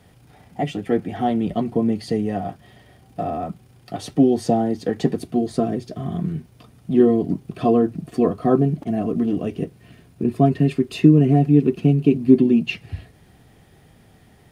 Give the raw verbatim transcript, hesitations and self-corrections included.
Actually, it's right behind me. Umpqua makes a uh, uh, a spool-sized, or Tippett spool-sized um, Euro-colored fluorocarbon, and I really like it. I've been flying ties for two and a half years, but can't get good leech.